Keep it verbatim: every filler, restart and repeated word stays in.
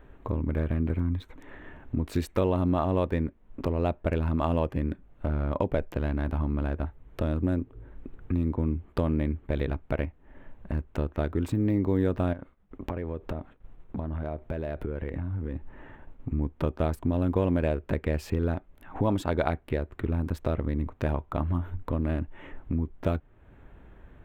kolme D-renderoinnista. Mutta siis tollahan mä aloitin, tuolla läppärillähän mä aloitin öö, opettelemaan näitä hommeleita. Toi on semmonen niin kuin tonnin peliläppäri. Että tota, kyllä siinä niin kuin jotain pari vuotta vanhoja pelejä pyörii ihan hyvin. Mutta tota, kun mä aloin kolme D:tä tekee sillä, huomasin aika äkkiä, että kyllähän tässä tarvii niin kuin tehokkaamman koneen. Mutta